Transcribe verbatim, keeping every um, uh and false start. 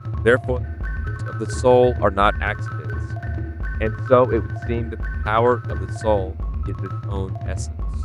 Therefore, of the soul are not accidents, and so it would seem that the power of the soul is its own essence.